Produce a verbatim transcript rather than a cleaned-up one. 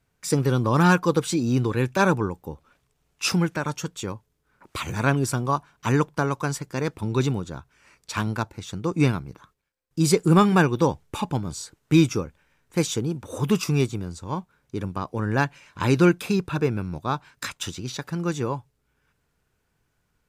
학생들은 너나 할 것 없이 이 노래를 따라 불렀고 춤을 따라 췄죠. 발랄한 의상과 알록달록한 색깔의 벙거지 모자, 장갑 패션도 유행합니다. 이제 음악 말고도 퍼포먼스, 비주얼, 패션이 모두 중요해지면서 이른바 오늘날 아이돌 K-팝의 면모가 갖춰지기 시작한 거죠.